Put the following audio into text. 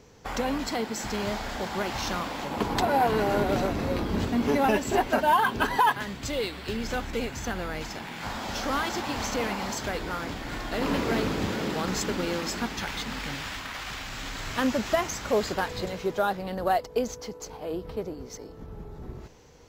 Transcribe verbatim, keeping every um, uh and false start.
Don't oversteer or brake sharply. Uh, and you understand that? And do ease off the accelerator. Try to keep steering in a straight line. Only brake once the wheels have traction again. And the best course of action if you're driving in the wet is to take it easy.